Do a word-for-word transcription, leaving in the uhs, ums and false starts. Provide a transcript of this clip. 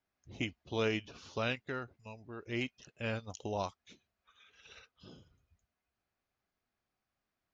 He played flanker, number eight and lock.